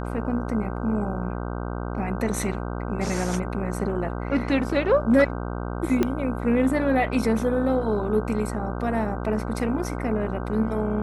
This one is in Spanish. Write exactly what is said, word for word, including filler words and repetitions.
Fue cuando tenía como... Estaba en tercero, que me regaló mi primer celular. ¿En tercero? No, sí, mi primer celular. Y yo solo lo, lo utilizaba para, para escuchar música, la verdad, pues no...